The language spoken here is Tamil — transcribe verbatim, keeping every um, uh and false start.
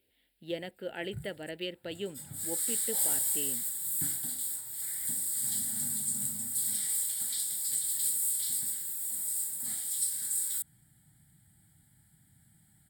எனக்கு அளித்த வரவேற்பையும் ஒப்பிட்டு பார்த்தேன்.